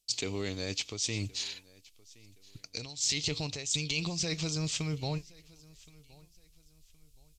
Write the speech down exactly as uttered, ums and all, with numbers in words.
de terror, né? Tipo assim, eu não sei o que acontece, ninguém consegue fazer um filme bom